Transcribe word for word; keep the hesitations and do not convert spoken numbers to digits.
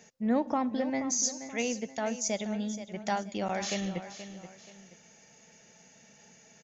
No compliments, pray without ceremony, without the organ, with